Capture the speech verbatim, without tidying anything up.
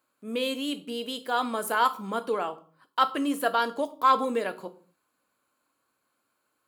میری بیوی کا مذاق مت اڑاؤ! اپنی زبان کو قابو میں رکھو!